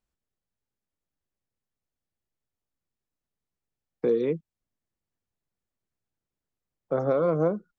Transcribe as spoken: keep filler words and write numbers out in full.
Sí, ajá, ajá.